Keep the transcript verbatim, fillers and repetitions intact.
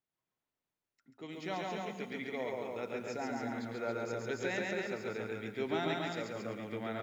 Cominciamo subito, vi ricordo, date il sangue in ospedale, salve sempre, salverete vite umane, chi salva una vita umana